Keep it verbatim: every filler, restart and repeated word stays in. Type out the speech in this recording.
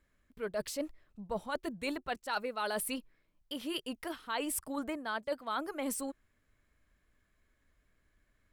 Production ਬਹੁਤ ਦਿਲ ਪਰਚਾਵੇ ਵਾਲਾ ਸੀ। ਇਹ ਇੱਕ ਹਾਈ ਸਕੂਲ ਦੇ ਨਾਟਕ ਵਾਂਗ ਮਹਿਸੂਸ